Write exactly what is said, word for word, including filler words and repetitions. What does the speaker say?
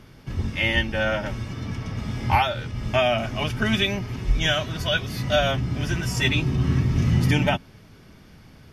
and uh, I uh, I was cruising. You know, it was, it was uh, it was in the city. I was doing about